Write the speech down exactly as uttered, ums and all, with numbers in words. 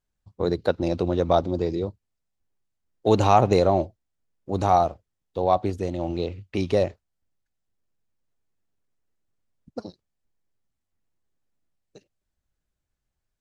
कोई दिक्कत नहीं है, तू मुझे बाद में दे दियो। उधार दे रहा हूँ, उधार, तो वापिस देने होंगे, ठीक है।